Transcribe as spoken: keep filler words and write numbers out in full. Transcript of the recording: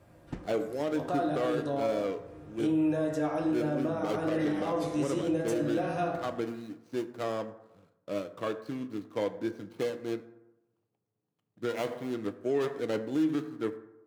I wanted to start uh, with إِنَّا جَعَلْنَا مَا عَلَى الْأَرْضِ زِينَةً لَهَا. Comedy sitcom uh, cartoons is called Disenchantment. They're actually in the fourth, and I believe this is their